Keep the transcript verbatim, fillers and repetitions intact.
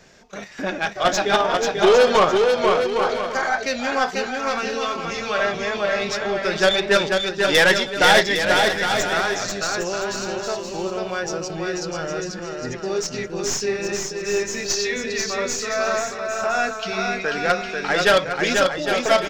Acho que é uma. Acho que é uma. Uma. Caraca, é mesmo aqui, mesmo aqui, mesmo, né? Mesmo, né? Escuta, já metemos, já metemos. E era de tarde, de tarde, de tarde. Os sonhos nunca foram mais as mesmas. Depois que você desistiu de passar aqui. Tá ligado? Aí já vem, já vem,